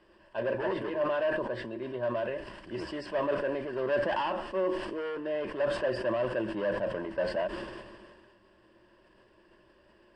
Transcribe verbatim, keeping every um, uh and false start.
अगर कश्मीर हमारा है तो कश्मीरी भी हमारे, इस चीज़ को अमल करने की ज़रूरत है। आपने एक लफ्ज़ का इस्तेमाल कल किया था पंडिता साहब,